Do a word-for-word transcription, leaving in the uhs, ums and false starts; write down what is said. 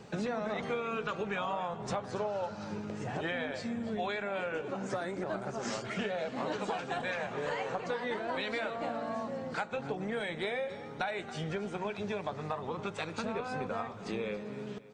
지금 베이글 다 보면 참수로 예 오해를 쌓인 게 많아서 예 방금도 말했는데 예, 갑자기 왜냐면 같은 동료에게 나의 진정성을 인정을 받는다는 것보다 더 짜릿한 일이 없습니다. 예.